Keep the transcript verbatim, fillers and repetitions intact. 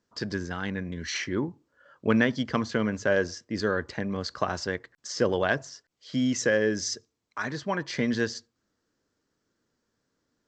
to design a new shoe. When Nike comes to him and says, these are our ten most classic silhouettes, he says, I just want to change this